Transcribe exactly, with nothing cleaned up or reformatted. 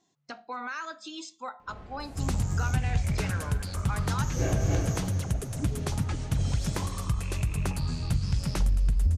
The formalities for appointing governors generals are not